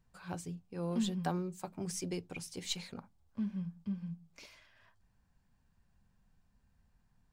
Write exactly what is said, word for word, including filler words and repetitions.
hazí, jo, mm-hmm. že tam fakt musí být prostě všechno. Mm-hmm.